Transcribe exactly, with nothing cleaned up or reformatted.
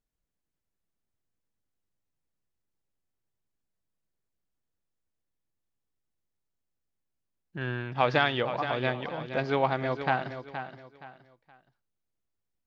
嗯，好像有啊，好像有，但是我还没有看。